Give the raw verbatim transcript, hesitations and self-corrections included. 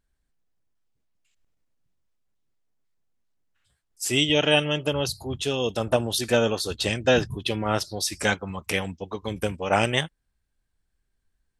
Sí, yo realmente no escucho tanta música de los ochenta, escucho más música como que un poco contemporánea.